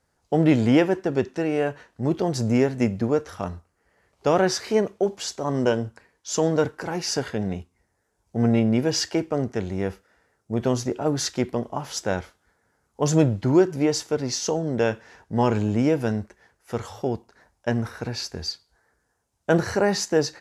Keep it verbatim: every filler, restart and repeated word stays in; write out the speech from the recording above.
Om die lewe te betree, moet ons deur die dood gaan. Daar is geen opstanding sonder kruisiging nie. Om in die nuwe skepping te leef, moet ons die ou skepping afsterf. Ons moet dood wees vir die sonde, maar lewend vir God in Christus. In Christus